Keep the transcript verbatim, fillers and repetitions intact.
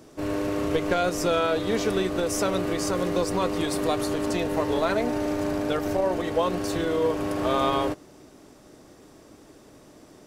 because uh, usually the seven thirty-seven does not use flaps fifteen for the landing. Therefore, we want to uh,